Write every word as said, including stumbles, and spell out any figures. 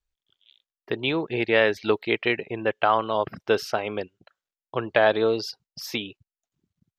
The new area is located in the town of The Simon, Ontario's C.